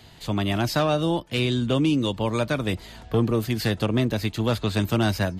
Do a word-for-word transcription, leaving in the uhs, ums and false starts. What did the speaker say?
Son mañana sábado. El domingo por la tarde pueden producirse tormentas y chubascos en zonas